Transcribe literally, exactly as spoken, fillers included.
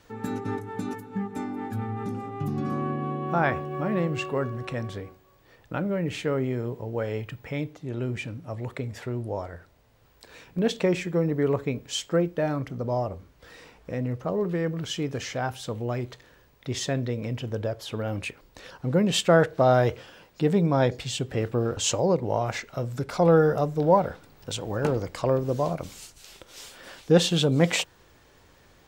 Hi, my name is Gordon McKenzie, and I'm going to show you a way to paint the illusion of looking through water. In this case, you're going to be looking straight down to the bottom, and you'll probably be able to see the shafts of light descending into the depths around you. I'm going to start by giving my piece of paper a solid wash of the color of the water, as it were, or the color of the bottom. This is a mixture